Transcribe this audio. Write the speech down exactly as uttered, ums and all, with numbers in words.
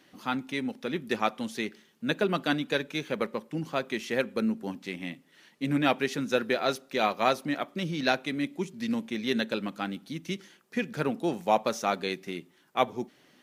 खान के मुख्तलिफ देहातों से नकल मकानी करके खैबर पख्तूनख्वा के शहर बन्नू पहुंचे हैं। इन्होंने ऑपरेशन ज़र्ब अज़्ब के आगाज में अपने ही इलाके में कुछ दिनों के लिए नकल मकानी की थी, फिर घरों को वापस आ गए थे। अब